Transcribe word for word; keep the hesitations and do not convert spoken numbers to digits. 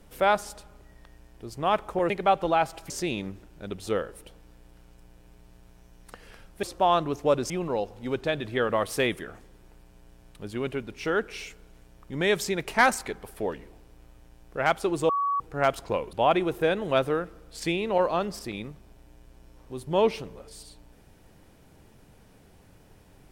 Fast does not correspond. Think about the last seen and observed. Respond with what is the funeral you attended here at Our Savior. As you entered the church, you may have seen a casket before you. Perhaps it was open, perhaps closed. The body within, whether seen or unseen, was motionless.